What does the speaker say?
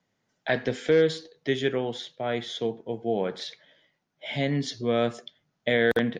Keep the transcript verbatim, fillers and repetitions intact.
At the first Digital Spy Soap Awards, Hemsworth earned